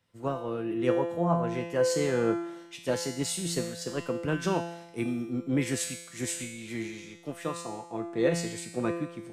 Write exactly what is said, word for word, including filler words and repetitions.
voir euh, les recroire. J'ai été assez, euh, j'étais assez déçu, c'est vrai, comme plein de gens. Et, mais je suis, je suis, j'ai confiance en, en le P S et je suis convaincu qu'ils